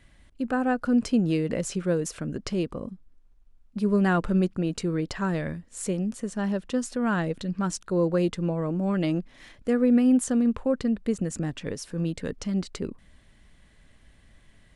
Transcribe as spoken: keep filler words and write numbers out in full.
Ibarra continued as he rose from the table. "You will now permit me to retire, since, as I have just arrived and must go away tomorrow morning, there remain some important business matters for me to attend to."